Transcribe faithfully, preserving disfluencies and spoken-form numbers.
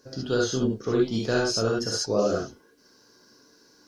titulazioen politika zalantzazkoa da.